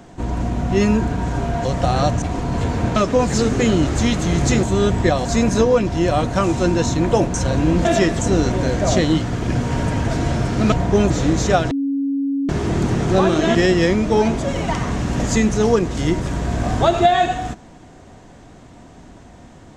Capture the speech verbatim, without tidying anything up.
因而达公司并以积极尽职表薪资问题而抗争的行动，诚切挚的歉意。那么，公行下令，那么解决员工薪资问题。完全。